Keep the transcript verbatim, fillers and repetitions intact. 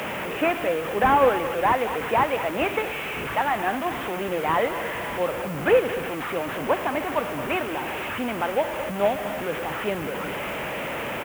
El jefe del jurado electoral especial de Cañete está ganando su dineral por cumplir su función, supuestamente por cumplirla. Sin embargo, no lo está haciendo.